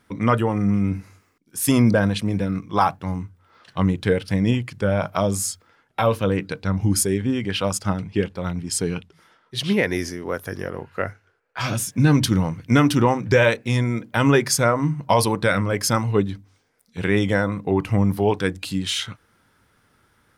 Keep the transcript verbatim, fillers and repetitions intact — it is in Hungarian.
nagyon színben és minden látom, ami történik, de az elfelejtettem húsz évig, és aztán hirtelen visszajött. És milyen ízű volt a Nyalóka? Hát nem tudom, nem tudom, de én emlékszem, azóta emlékszem, hogy régen otthon volt egy kis